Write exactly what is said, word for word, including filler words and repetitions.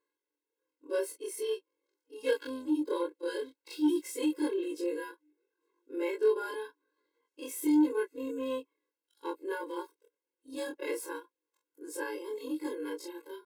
بس اسے یقینی طور پر ٹھیک سے کر لیجیے گا۔ میں دوبارہ اس سے نمٹنے میں اپنا وقت یا پیسہ ضائع نہیں کرنا چاہتا۔